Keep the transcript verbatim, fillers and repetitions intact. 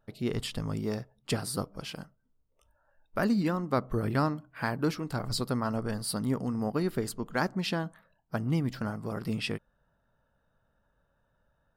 که اجتماعی جذاب باشن. ولی یان و برایان هر دوشون توسط منابع انسانی اون موقع فیسبوک رد میشن و نمیتونن وارد این شرکت